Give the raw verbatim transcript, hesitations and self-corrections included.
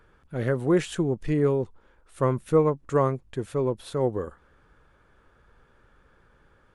I have wished to appeal from Philip drunk to Philip sober.